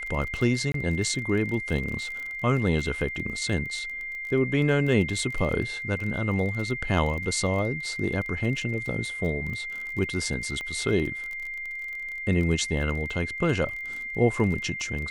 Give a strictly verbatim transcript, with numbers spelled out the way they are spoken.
by pleasing and disagreeable things only as affecting the sense, there would be no need to suppose that an animal has a power besides the apprehension of those forms which the senses perceive, and in which the animal takes pleasure, or from which it shrinks